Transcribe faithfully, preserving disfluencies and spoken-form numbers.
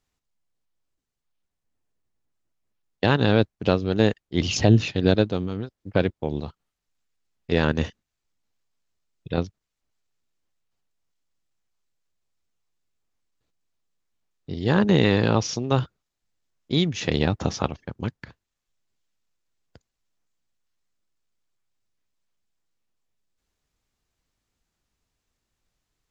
Yani evet biraz böyle ilkel şeylere dönmemiz garip oldu. Yani biraz yani aslında iyi bir şey ya tasarruf yapmak.